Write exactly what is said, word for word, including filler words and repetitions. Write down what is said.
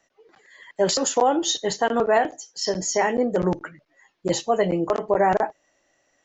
Els seus fons estan oberts sense ànim de lucre i es poden incorporar